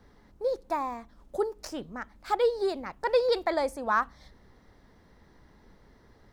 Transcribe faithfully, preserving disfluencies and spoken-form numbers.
นี่แกคุณขิมอะถ้าได้ยินอะก็ได้ยินไปเลยสิวะ